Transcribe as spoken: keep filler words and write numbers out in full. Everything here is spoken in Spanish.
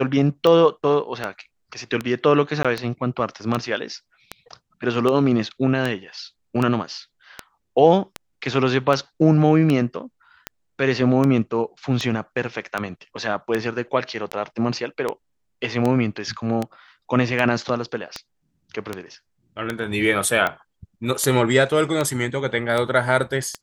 te olviden todo, todo, o sea, que, que se te olvide todo lo que sabes en cuanto a artes marciales, pero solo domines una de ellas, una nomás. O que solo sepas un movimiento, pero ese movimiento funciona perfectamente. O sea, puede ser de cualquier otra arte marcial, pero ese movimiento es como, con ese ganas todas las peleas. ¿Qué prefieres? No lo entendí bien, o sea, no, se me olvida todo el conocimiento que tenga de otras artes